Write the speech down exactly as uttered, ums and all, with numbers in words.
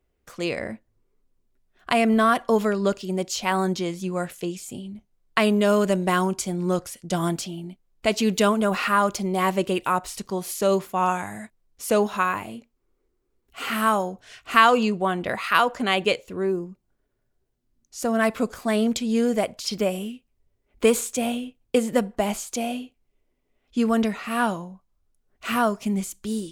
clear. I am not overlooking the challenges you are facing. I know the mountain looks daunting, that you don't know how to navigate obstacles so far, so high. How? How, you wonder, how can I get through? So when I proclaim to you that today, this day, is the best day, you wonder how, how can this be?